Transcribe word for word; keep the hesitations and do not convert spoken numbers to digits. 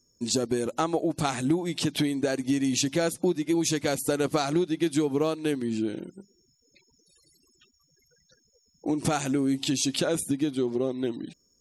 جبر، اما او پهلویی که تو این درگیری شکست، او دیگه او شکستن پهلو دیگه جبران نمیشه. اون پهلویی که شکست دیگه جبران نمیشه.